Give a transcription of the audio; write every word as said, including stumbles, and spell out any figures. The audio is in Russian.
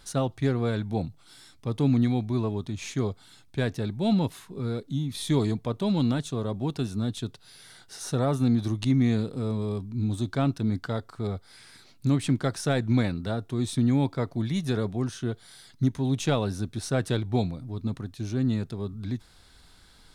писал первый альбом. Потом у него было вот еще пять альбомов, э, и все. И потом он начал работать, значит, с разными другими э, музыкантами, как, э, ну, в общем, как сайдмен, да. То есть у него, как у лидера, больше не получалось записать альбомы вот на протяжении этого длительного.